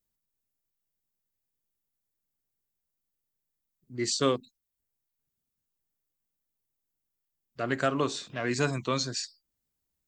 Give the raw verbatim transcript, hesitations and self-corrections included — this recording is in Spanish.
Listo. Dale, Carlos, me avisas entonces.